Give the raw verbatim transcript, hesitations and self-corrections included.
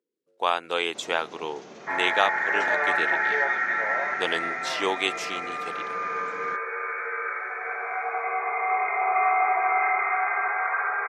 과 너의 죄악으로 내가 벌을 받게 되리니 너는 지옥의 주인이 되리라.